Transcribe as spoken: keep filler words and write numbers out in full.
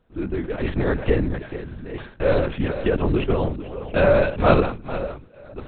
de, de eigenaar kent. Uh, via, via het anders wel. Uh, maar, uh, dat